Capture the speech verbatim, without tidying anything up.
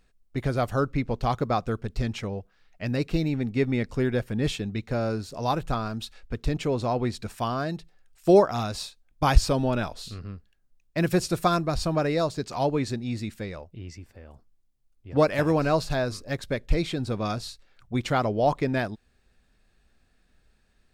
because I've heard people talk about their potential and they can't even give me a clear definition, because a lot of times potential is always defined for us by someone else. Mm-hmm. And if it's defined by somebody else, it's always an easy fail. Easy fail. Yep. What everyone else has expectations of us, we try to walk in that